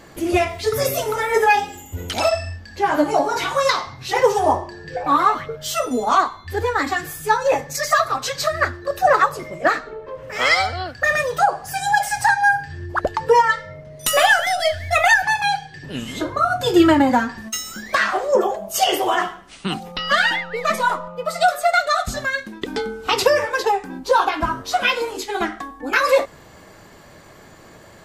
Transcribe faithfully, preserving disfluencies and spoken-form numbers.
今天是最幸福的日子嘞！哎，这样子没有喝肠胃药，谁不舒服？啊，是我。昨天晚上宵夜吃烧烤吃撑了，都吐了好几回了。啊，妈妈你吐是因为吃撑吗？对啊，没有弟弟也没有妹妹。什么弟弟妹妹的？大乌龙，气死我了！嗯、啊，林大雄，你不是给我切蛋糕吃吗？还吃什么吃？这蛋糕是买给你吃的吗？我拿回去。